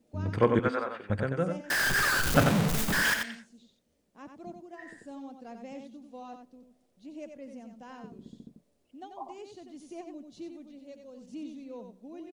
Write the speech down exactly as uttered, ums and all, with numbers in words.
متربي مثلا في المكان ده. A procuração, através do voto, de representá-los, não deixa de ser motivo de regozijo e orgulho